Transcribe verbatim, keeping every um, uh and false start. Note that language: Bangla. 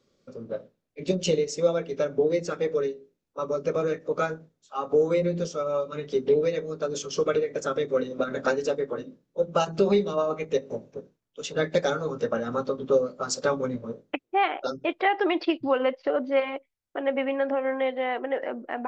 তোমরা। একজন ছেলে, সেও আবার কি তার বউয়ের চাপে পড়ে, বা বলতে পারো এক প্রকার আহ, বউয়ের তো স- মানে কি বউয়ের এবং তাদের শ্বশুর বাড়ির একটা চাপে পড়ে বা একটা কাজে চাপে পড়ে, ও বাধ্য হয়ে মা বাবাকে ত্যাগ করতো। তো সেটা একটা কারণও হতে পারে, আমার তো দুটো আহ, সেটাও মনে হয়। হ্যাঁ, এটা তুমি ঠিক বলেছো যে মানে বিভিন্ন ধরনের আহ, মানে আহ,